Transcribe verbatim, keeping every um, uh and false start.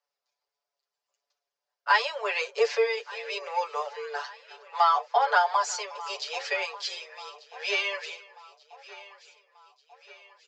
Anyị nwere efere iri n'ụlọ nna, ma ọ na-amasị m iji efere nke iri rie nri.